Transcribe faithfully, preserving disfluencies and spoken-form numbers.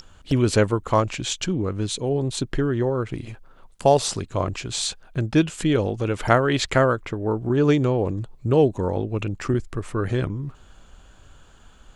He was ever conscious, too, of his own superiority, falsely conscious, and did feel that if Harry's character were really known, no girl would in truth prefer him.